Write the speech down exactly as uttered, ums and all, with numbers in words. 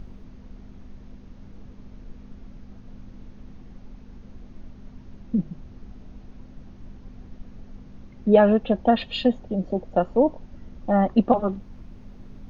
Ja życzę też wszystkim sukcesów i powodzenia